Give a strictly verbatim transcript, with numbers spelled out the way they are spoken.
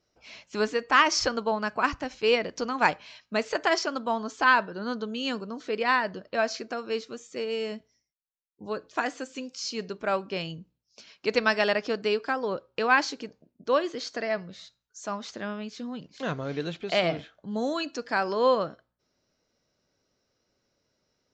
Se você tá achando bom na quarta-feira, tu não vai. Mas se você tá achando bom no sábado, no domingo, num feriado, eu acho que talvez você faça sentido pra alguém. Porque tem uma galera que odeia o calor. Eu acho que dois extremos são extremamente ruins. É, a maioria das pessoas. É, muito calor